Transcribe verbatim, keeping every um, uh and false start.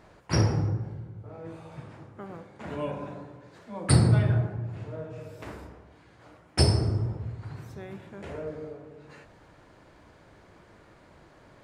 Zeven.